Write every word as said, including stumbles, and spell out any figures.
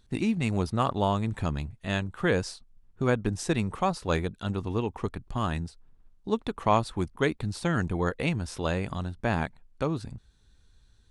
The evening was not long in coming, and Chris, who had been sitting cross-legged under the little crooked pines, looked across with great concern to where Amos lay on his back, dozing.